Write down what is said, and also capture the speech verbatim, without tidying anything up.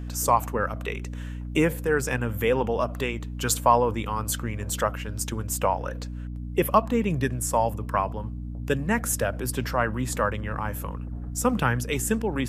software update. If there's an available update, just follow the on-screen instructions to install it. If updating didn't solve the problem, the next step is to try restarting your iPhone. Sometimes a simple restart